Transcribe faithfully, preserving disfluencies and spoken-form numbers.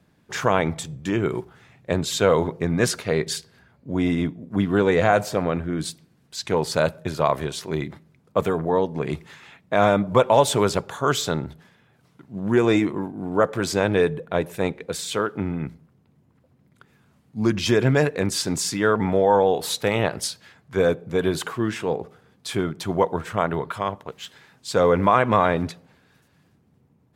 trying to do. And so in this case, we we really had someone whose skill set is obviously otherworldly, um, but also as a person really represented, I think, a certain legitimate and sincere moral stance that that is crucial to, to what we're trying to accomplish. So in my mind,